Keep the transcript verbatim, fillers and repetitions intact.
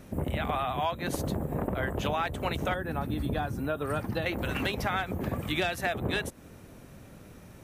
uh, August or July twenty-third, and I'll give you guys another update. But in the meantime, you guys have a good